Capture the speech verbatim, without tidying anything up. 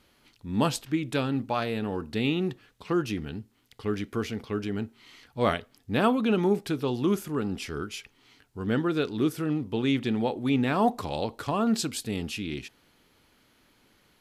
must be done by an ordained clergyman, clergy person, clergyman. All right, now we're going to move to the Lutheran Church. Remember that Lutheran believed in what we now call consubstantiation.